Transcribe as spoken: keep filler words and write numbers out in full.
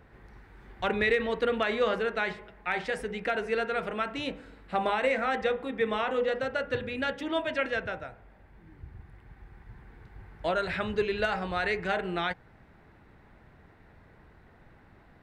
और मेरे मोहतरम भाइयों, हज़रत आयशा सिद्दीक़ा रज़ी अल्लाह तआला फरमाती, हमारे यहाँ जब कोई बीमार हो जाता था तलबीना चूल्हों पे चढ़ जाता था। और अल्हम्दुलिल्लाह हमारे घर ना